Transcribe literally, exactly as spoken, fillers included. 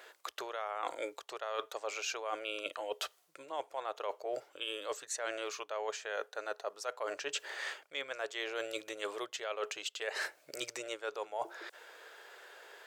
która, która towarzyszyła mi od no, ponad roku i oficjalnie już udało się ten etap zakończyć. Miejmy nadzieję, że on nigdy nie wróci, ale oczywiście nigdy nie wiadomo.